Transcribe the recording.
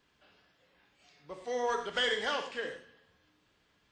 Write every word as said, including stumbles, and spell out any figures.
before debating health care.